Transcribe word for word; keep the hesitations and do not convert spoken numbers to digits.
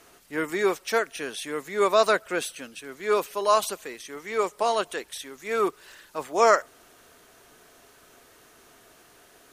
your view of churches, your view of other Christians, your view of philosophies, your view of politics, your view of work.